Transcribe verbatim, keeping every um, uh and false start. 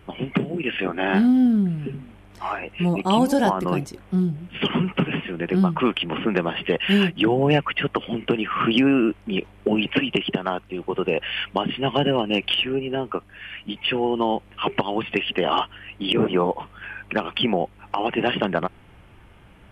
本当多いですよね。うんはい、もう青空って感じ、うん、本当ですよね。で、まあ、空気も澄んでまして、うん、ようやくちょっと本当に冬に追いついてきたなっていうことで、街中ではね急になんかイチョウの葉っぱが落ちてきて、あいよいよなんか木も慌て出したんだな